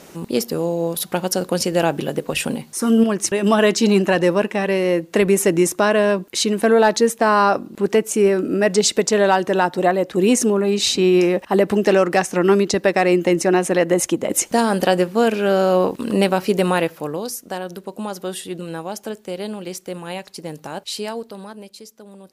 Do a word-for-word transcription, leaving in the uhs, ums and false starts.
Este o suprafață considerabilă de pășune. Sunt mulți mărăcini, într-adevăr, care trebuie să dispară și în felul acesta puteți merge și pe celelalte laturi ale turismului și ale punctelor gastronomice pe care intenționați să le deschideți. Da, într-adevăr, ne va fi de mare folos, dar după cum ați văzut și dumneavoastră, terenul este mai accidentat și automat necesită un